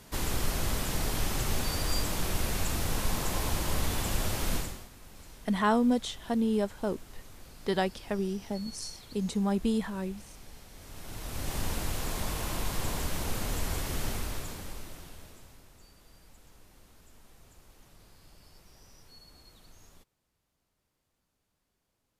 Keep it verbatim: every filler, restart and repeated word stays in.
And how much honey of hope did I carry hence into my beehives?